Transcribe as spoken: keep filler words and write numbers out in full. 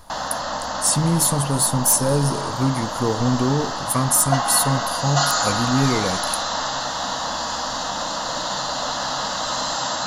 six mille cent soixante-seize rue du Clos Rondeau, vingt-cinq, cent trente à Villiers-le-Lac